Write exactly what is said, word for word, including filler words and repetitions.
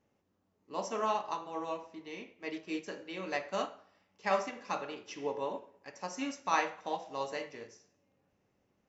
Loceryl amorolfine medicated nail lacquer, calcium carbonate chewable, and Tussils five cough lozenges.